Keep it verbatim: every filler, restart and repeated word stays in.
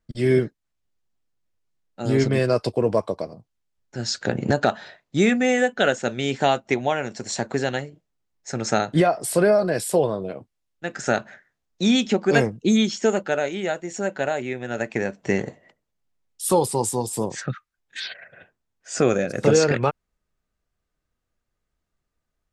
有、あの、有名その、なところばっかかな。確かに。なんか、有名だからさ、ミーハーって思われるのちょっと尺じゃない？そのさ、いや、それはね、そうなのよ。なんかさ、いい曲だ、いうん。い人だから、いいアーティストだから有名なだけであって、そうそうそうそう。そう、そうだよね、それはね、確かに。